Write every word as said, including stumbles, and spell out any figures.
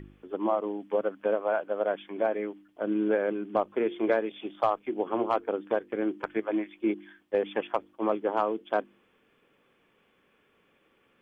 زمار و بۆرە دەڤرا شنگاری و باکوورێ شنگاریشی سافی بۆ هەموو هاتە ڕزگارکردن تقریبا نزیکی شەش هەفت کۆمەلگەها و چار